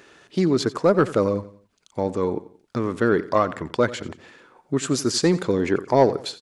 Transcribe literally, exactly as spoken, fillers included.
He was a clever fellow, although of a very odd complexion, which was the same color as your olives.